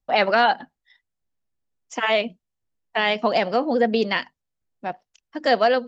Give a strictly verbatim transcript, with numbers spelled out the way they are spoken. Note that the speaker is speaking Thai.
แอมก็ใช่ใช่ของแอมก็คงจะบินอะแบบถ้าเกิดว่าเรา